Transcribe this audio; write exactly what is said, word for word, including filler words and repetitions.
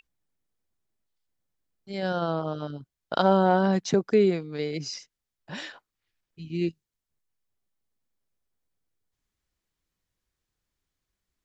Ya. Aa, çok iyiymiş. İyi.